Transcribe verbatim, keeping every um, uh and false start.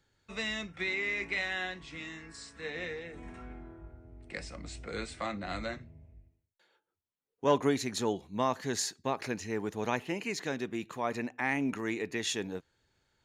And big engine stick. Guess I'm a Spurs fan now then. Well, greetings all. Marcus Buckland here with what I think is going to be quite an angry edition of